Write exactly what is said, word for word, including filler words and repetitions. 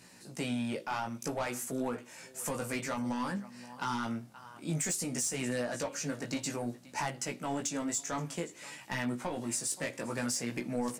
the um, the way forward for the V-Drum line. Um, interesting to see the adoption of the digital pad technology on this drum kit, and we probably suspect that we're going to see a bit more of